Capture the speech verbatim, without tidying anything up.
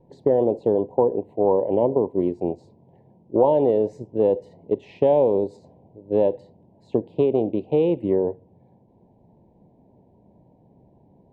experiments are important for a number of reasons. One is that it shows that circadian behavior